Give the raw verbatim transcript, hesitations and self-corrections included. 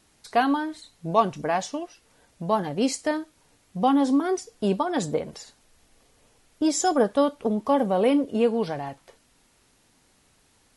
cames, bons braços, bona vista, bones mans i bones dents. I sobretot un cor valent i agosarat.